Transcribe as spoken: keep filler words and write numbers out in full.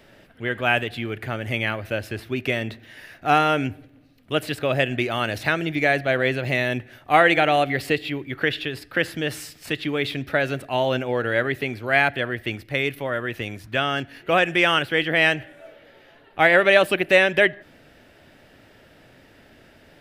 We are glad that you would come and hang out with us this weekend. Um, let's just go ahead and be honest. How many of you guys, by raise of hand, already got all of your, situ- your Christmas situation presents all in order? Everything's wrapped, everything's paid for, everything's done. Go ahead and be honest. Raise your hand. All right, everybody else, look at them. They're